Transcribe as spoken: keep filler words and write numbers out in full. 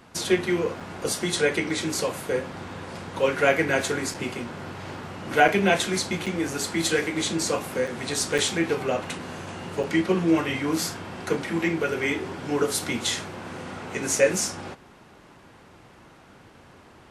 demonstrate you a speech recognition software called Dragon Naturally Speaking. Dragon Naturally Speaking is the speech recognition software which is specially developed for people who want to use computing by the way mode of speech. In the sense,